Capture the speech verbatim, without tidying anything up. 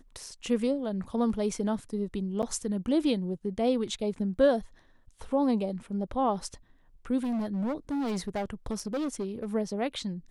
acts trivial and commonplace enough to have been lost in oblivion with the day which gave them birth, throng again from the past, proving that naught dies without a possibility of resurrection.